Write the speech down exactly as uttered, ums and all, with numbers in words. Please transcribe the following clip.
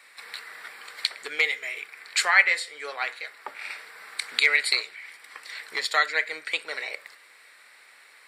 The Minute Maid. Try this and you'll like it. Guaranteed. Your Star Trek and pink lemonade.